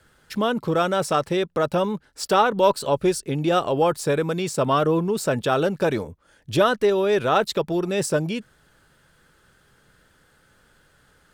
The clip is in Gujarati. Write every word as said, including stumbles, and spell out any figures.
આયુષ્માન ખુરાના સાથે પ્રથમ star box office India award ceremony સમારોહનું સંચાલન કર્યું, જ્યાં તેઓએ રાજ કપૂરને સંગીત